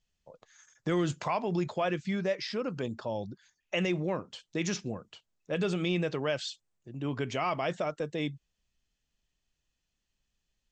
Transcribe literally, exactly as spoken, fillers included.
There was probably quite a few that should have been called, and they weren't. They just weren't. That doesn't mean that the refs didn't do a good job. I thought that they